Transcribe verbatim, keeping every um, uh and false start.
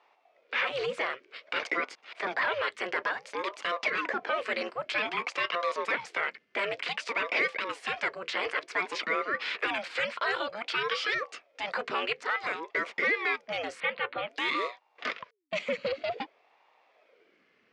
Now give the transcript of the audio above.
Hi Lisa, Edwards, vom Baumarkt Center Bautzen gibt's einen tollen Coupon für den Gutschein-Dienstag an diesem Samstag. Damit kriegst du beim Kauf eines Center-Gutscheins ab zwanzig Euro einen fünf Euro Gutschein geschenkt. Den Coupon gibt's online auf baumarkt Bindestrich center punkt de.